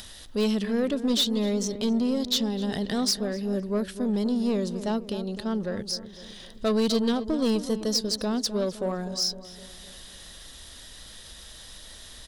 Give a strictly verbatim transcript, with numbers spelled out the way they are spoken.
We had heard of missionaries in India, China, and elsewhere who had worked for many years without gaining converts, but we did not believe that this was God's will for us.